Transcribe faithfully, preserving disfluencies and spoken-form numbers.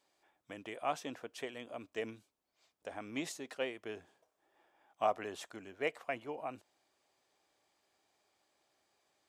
Men det er også en fortælling om dem, der har mistet grebet og er blevet skyllet væk fra jorden.